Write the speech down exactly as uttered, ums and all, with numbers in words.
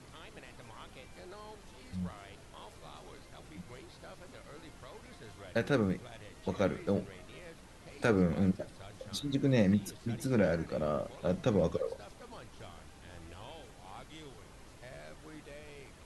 I've been at the market. You know, she's right. All flowers help you bring stuff into early produce is ready. 多分わかる。多分、うん、新宿ね、みっつ、みっつぐらいあるから、あ多分わかるわ。